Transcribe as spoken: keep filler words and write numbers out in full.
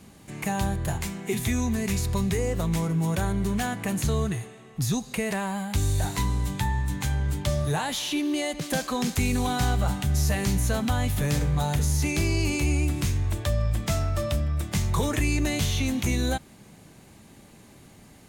E il fiume rispondeva mormorando una canzone zuccherata. La scimmietta continuava senza mai fermarsi, con rime scintillanti.